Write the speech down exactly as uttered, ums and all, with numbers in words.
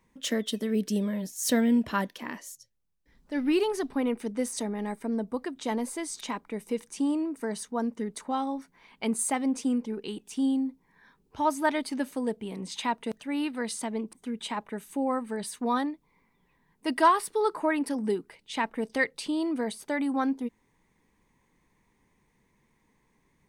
Church of the Redeemer's Sermon Podcast. The readings appointed for this sermon are from the book of Genesis, chapter fifteen, verse one through twelve, and seventeen through eighteen, Paul's letter to the Philippians, chapter three, verse seven through chapter four, verse one, the Gospel according to Luke, chapter thirteen, verse thirty-one through